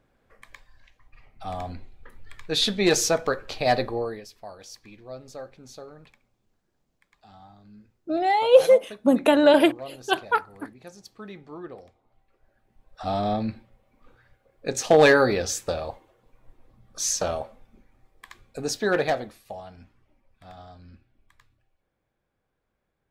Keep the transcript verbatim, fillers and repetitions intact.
Um, this should be a separate category as far as speedruns are concerned. Um, I don't think we can run this category because it's pretty brutal. Um, it's hilarious though. So, in the spirit of having fun, um,